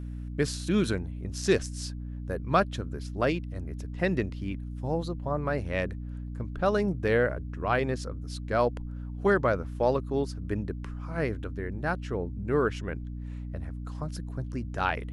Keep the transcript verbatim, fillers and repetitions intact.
Miss Susan insists that much of this light and its attendant heat falls upon my head, compelling there a dryness of the scalp, whereby the follicles have been deprived of their natural nourishment and have consequently died.